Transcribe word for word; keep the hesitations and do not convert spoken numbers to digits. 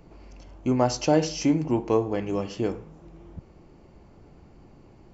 YOU must Try Stream Grouper when YOU Are here